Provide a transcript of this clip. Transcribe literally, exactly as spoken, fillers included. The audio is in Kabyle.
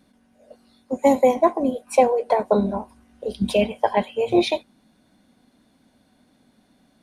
Baba daɣen yettawi-d abelluḍ, yeggar-it ɣer yirij.